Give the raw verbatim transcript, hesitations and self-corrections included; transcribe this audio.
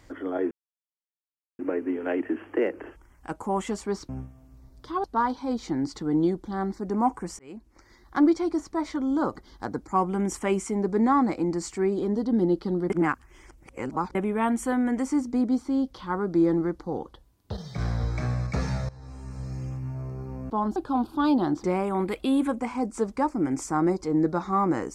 by the United States. A cautious response by Haitians to a new plan for democracy, and we take a special look at the problems facing the banana industry in the Dominican Republic. I'm Debbie Ransom, and this is B B C Caribbean Report. Finance Day on the eve of the Heads of Government Summit in the Bahamas.